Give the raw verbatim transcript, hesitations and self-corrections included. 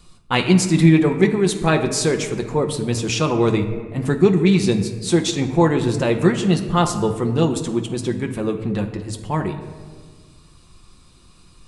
I instituted a rigorous private search for the corpse of Mister Shuttleworthy, and for good reasons searched in quarters as divergent as possible from those to which Mister Goodfellow conducted his party.